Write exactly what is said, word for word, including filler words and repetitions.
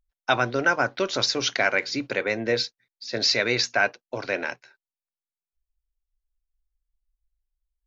Abandonava tots els seus càrrecs i prebendes sense haver estat ordenat.